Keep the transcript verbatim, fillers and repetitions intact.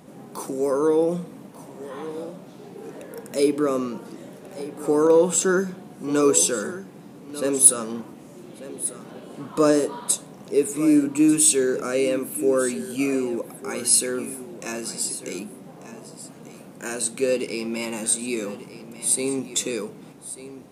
Quarrel, Abram, Quarrel, sir? No, sir. Samsung. But if you do, sir, I am for you. I serve as a as good a man as you. Scene two.